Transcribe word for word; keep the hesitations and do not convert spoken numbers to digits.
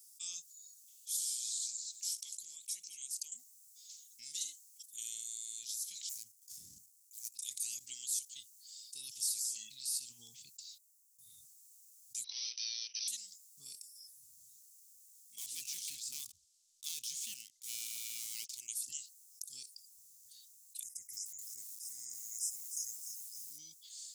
je suis pas convaincu pour l'instant, mais euh, j'espère que je vais, je vais être agréablement surpris. T'en as pensé quoi initialement en fait? De quoi? De, du film? Ouais. Bah en fait, du film ça. Ah, du film euh, Le Train de l'Infini. Ouais. Attends que je me rappelle bien. Ah, c'est avec Sengoku.